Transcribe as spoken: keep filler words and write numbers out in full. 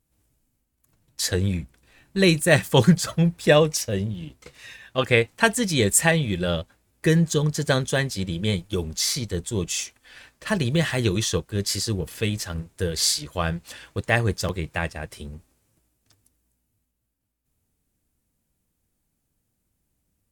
成语，泪在风中飘成雨。OK， 他自己也参与了《跟踪》这张专辑里面勇气的作曲，它里面还有一首歌，其实我非常的喜欢，我待会找给大家听。